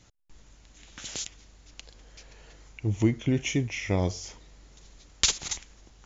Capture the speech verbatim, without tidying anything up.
выключи джаз